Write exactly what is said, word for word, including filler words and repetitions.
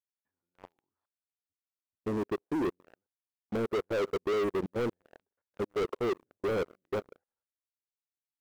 When he could see again, Michael held the blade in one hand and the cage well in the other.